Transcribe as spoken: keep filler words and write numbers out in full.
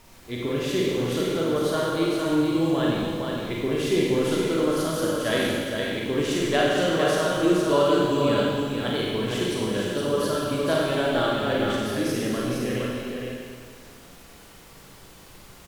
एकोणीसशे एकोणसत्तर वर्सा ती सांगली मोमाली एकोणीसशे एकोणसत्तर वर्सा सच्चाई एकोणीसशे ब्याहत्तर वर्सा दिस डॉलर दुनिया आणि एकोणीसशे चौऱ्याहत्तर वर्सा गीता मेरा नाम हा यशस्वी सिनेमा दिसले.